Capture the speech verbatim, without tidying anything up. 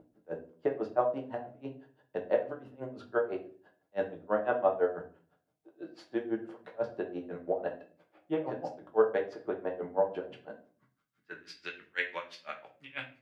The kid was healthy and happy, and everything was great. And the grandmother sued for custody and won it. Yeah. Because the court basically made a moral judgment. Said this is a great lifestyle. Yeah.